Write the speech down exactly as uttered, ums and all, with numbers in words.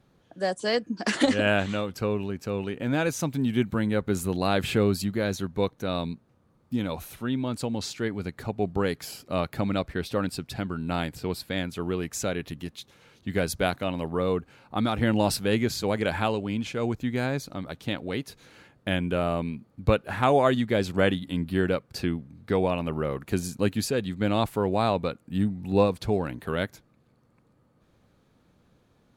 That's it. Yeah, no, totally, totally. And that is something you did bring up is the live shows. You guys are booked, um, you know, three months almost straight with a couple breaks uh, coming up here starting September ninth. So us fans are really excited to get you guys back on, on the road. I'm out here in Las Vegas, so I get a Halloween show with you guys. Um, I can't wait. And um, but how are you guys ready and geared up to go out on the road? Because like you said, you've been off for a while, but you love touring, correct?